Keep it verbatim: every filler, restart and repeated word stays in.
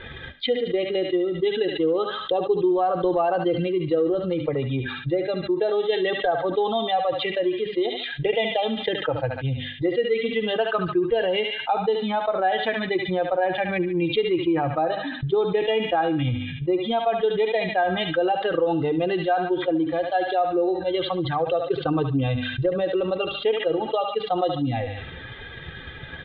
अच्छे से देख लेते हो देख लेते हो तो आपको दोबारा दोबारा देखने की जरूरत नहीं पड़ेगी। चाहे कंप्यूटर हो चाहे लैपटॉप हो, दोनों में आप अच्छे तरीके से डेट एंड टाइम सेट कर सकते हैं। जैसे देखिए जो मेरा कंप्यूटर है, अब देखिए यहाँ पर राइट साइड में देखिए यहाँ पर राइट साइड में नीचे देखिए यहाँ पर जो डेट एंड टाइम है, देखिए यहाँ पर जो डेट एंड टाइम है गलत है, रॉन्ग है, मैंने जानबूझकर लिखा है ताकि आप लोगों को मैं जब समझाऊं तो आपके समझ में आए, जब मैं मतलब सेट करूं तो आपके समझ में आए।